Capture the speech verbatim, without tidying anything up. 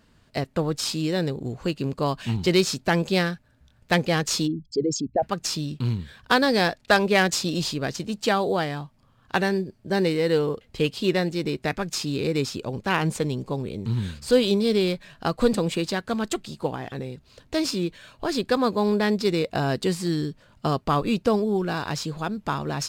诶都市，咱有火金菇，一个是东京。东京市，一个是台北市。嗯，啊，那个东京市伊是嘛是伫郊外哦。啊，咱咱的迄个提起咱这个台北市的迄个是王大安森林公园。嗯，所以因迄个呃昆虫学家感觉足奇怪安尼。但是我是感觉讲咱这个呃就是呃保育动物啦，还是环保啦，